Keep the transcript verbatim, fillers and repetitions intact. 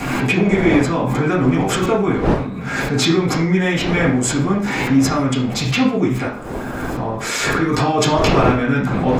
비공개회에서 별다른 논의 없었다고 해요. 지금 국민의힘의 모습은 이 상황을 좀 지켜보고 있다. 어, 그리고 더 정확히 말하면은 어떤